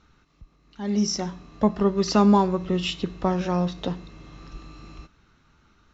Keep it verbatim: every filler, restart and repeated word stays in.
алиса попробуй сама выключите пожалуйста